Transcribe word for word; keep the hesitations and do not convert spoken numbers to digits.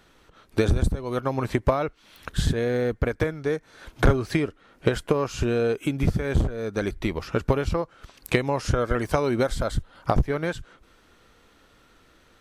Desde este gobierno municipal se pretende reducir estos eh, índices eh, delictivos. Es por eso que hemos eh, realizado diversas acciones